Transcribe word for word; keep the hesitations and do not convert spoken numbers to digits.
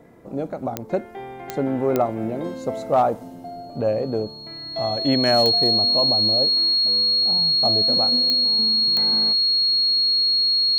Nếu các bạn thích, xin vui lòng nhấn subscribe để được uh, email khi mà có bài mới. Uh, tạm biệt các bạn.